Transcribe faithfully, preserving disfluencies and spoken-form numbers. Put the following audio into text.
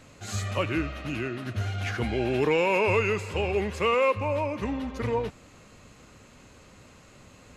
Столетнее хмурое солнце под утро